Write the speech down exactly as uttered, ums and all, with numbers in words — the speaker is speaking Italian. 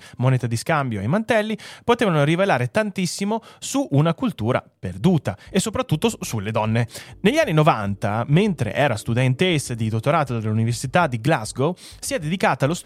moneta di scambio e mantelli potevano rivelare tantissimo su una cultura perduta e soprattutto sulle donne. Negli anni novanta, mentre era studentessa di dottorato dell'Università di Glasgow, si è dedicata allo